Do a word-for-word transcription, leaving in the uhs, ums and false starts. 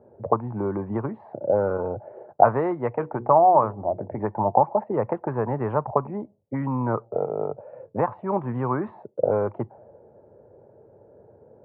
produisent le, le virus, euh, avait, il y a quelques temps, je ne me rappelle plus exactement quand, je crois que c'est il y a quelques années déjà, produit une euh, version du virus euh, qui est